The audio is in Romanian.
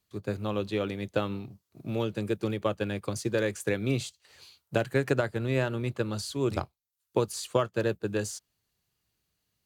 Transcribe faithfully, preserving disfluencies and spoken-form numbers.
cu tehnologie o limităm mult încât unii poate ne consideră extremiști, dar cred că dacă nu iei anumite măsuri, da. poți foarte repede